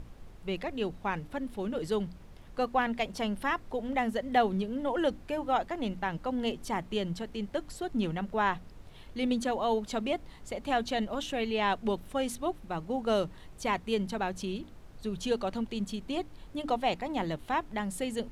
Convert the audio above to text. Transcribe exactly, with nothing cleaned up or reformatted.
về các điều khoản phân phối nội dung. Cơ quan cạnh tranh Pháp cũng đang dẫn đầu những nỗ lực kêu gọi các nền tảng công nghệ trả tiền cho tin tức suốt nhiều năm qua. Liên minh châu Âu cho biết sẽ theo chân Australia buộc Facebook và Google trả tiền cho báo chí. Dù chưa có thông tin chi tiết, nhưng có vẻ các nhà lập pháp đang xây dựng